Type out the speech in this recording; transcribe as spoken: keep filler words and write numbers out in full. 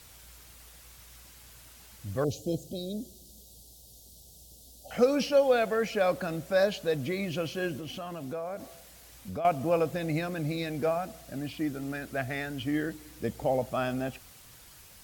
Verse fifteen. Whosoever shall confess that Jesus is the Son of God, God dwelleth in him and he in God. Let me see the, the hands here that qualify in that.